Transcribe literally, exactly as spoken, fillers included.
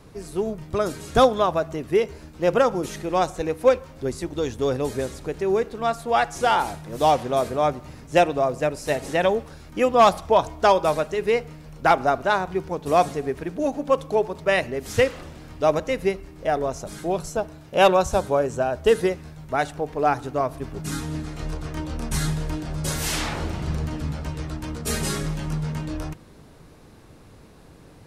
Um Plantão Nova T V. Lembramos que o nosso telefone dois cinco dois dois, nove zero cinco oito, nosso WhatsApp é nove nove nove, zero nove zero sete zero um e o nosso portal Nova T V, w w w ponto nova t v friburgo ponto com ponto b r. Lembre sempre, Nova T V é a nossa força, é a nossa voz, a T V mais popular de Nova Friburgo.